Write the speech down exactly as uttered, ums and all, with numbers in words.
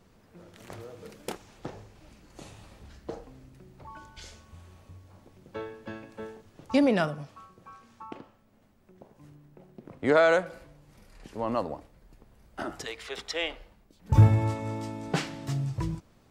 Give me another one. You heard her. You want another one? Take fifteen.